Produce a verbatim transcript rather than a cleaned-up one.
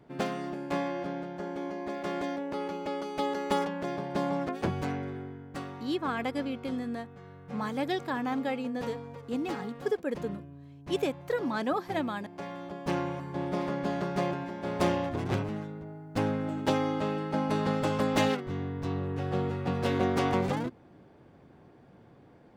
ഈ വാടക വീട്ടിൽ നിന്ന് മലകൾ കാണാൻ കഴിയുന്നത് എന്നെ അത്ഭുതപ്പെടുത്തുന്നു. ഇതെത്ര മനോഹരമാണ്!